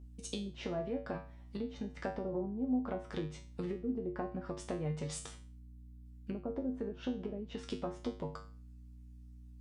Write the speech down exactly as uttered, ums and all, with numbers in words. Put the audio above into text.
и человека, личность которого он не мог раскрыть ввиду деликатных обстоятельств, но который совершил героический поступок,